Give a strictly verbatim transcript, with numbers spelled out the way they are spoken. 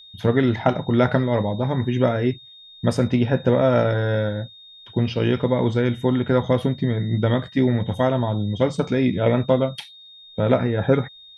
تتفرجي الحلقه كلها كامله ورا بعضها، مفيش بقى ايه مثلا تيجي حته بقى آه، تكون شيقه بقى وزي الفل كده وخلاص، وانت اندمجتي ومتفاعله مع المسلسل تلاقي الاعلان طالع. فلا هي حلوه.